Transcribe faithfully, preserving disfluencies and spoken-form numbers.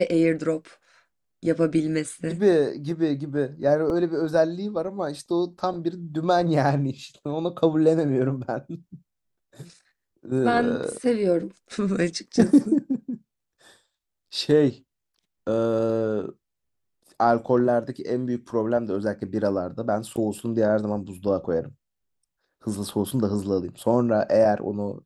airdrop yapabilmesi. Gibi gibi gibi. Yani öyle bir özelliği var ama işte o tam bir dümen yani. İşte onu kabullenemiyorum ben. Ben Ee, seviyorum açıkçası. şey e, alkollerdeki en büyük problem de özellikle biralarda. Ben soğusun diye her zaman buzluğa koyarım. Hızlı soğusun da hızlı alayım. Sonra eğer onu